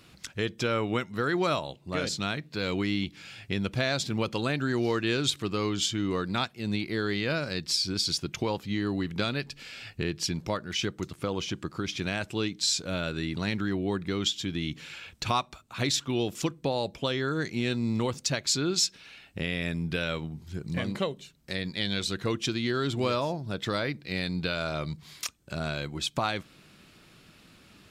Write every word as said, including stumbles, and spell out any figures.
It uh, went very well last Good. night. Uh, we, in the past, and what the Landry Award is, for those who are not in the area, it's this is the twelfth year we've done it. It's in partnership with the Fellowship of Christian Athletes. Uh, the Landry Award goes to the top high school football player in North Texas. And uh, and coach. And, and as the coach of the year as well. Yes. That's right. And um, uh, it was five